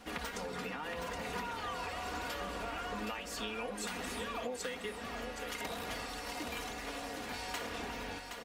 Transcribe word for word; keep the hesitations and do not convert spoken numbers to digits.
Goes behind. Nice Eagles. We'll take it. We'll take it.